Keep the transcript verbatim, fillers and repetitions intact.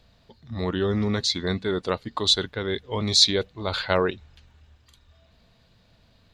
Murió en un accidente de tráfico cerca de Onisiat-Lahari.